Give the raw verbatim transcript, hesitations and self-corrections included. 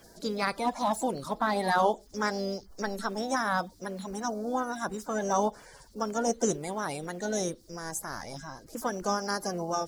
กินยาแก้แพ้ฝุ่นเข้าไปแล้วมันมันทำให้ยามันทำให้เราง่วงอะค่ะพี่เฟิร์นแล้วมันก็เลยตื่นไม่ไหวมันก็เลยมาสายค่ะพี่เฟิร์นก็น่าจะรู้ว่า